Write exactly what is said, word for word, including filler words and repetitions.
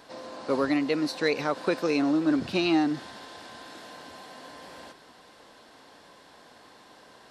but we're going to demonstrate how quickly an aluminum can